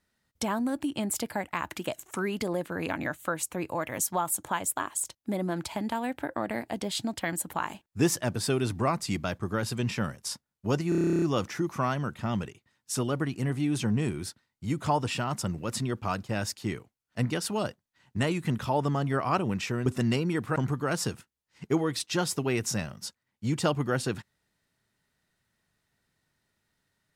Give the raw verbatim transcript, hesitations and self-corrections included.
Download the Instacart app to get free delivery on your first three orders while supplies last. Minimum ten dollars per order. Additional terms apply. This episode is brought to you by Progressive Insurance. Whether you love true crime or comedy, celebrity interviews or news, you call the shots on what's in your podcast queue. And guess what? Now you can call them on your auto insurance with the Name Your Price from Progressive. It works just the way it sounds. You tell Progressive...